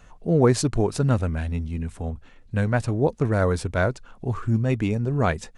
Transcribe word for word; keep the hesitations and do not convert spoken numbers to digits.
always supports another man in uniform, no matter what the row is about or who may be in the right.